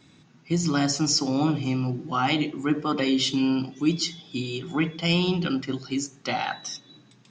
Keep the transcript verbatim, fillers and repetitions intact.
His lessons won him a wide reputation which he retained until his death.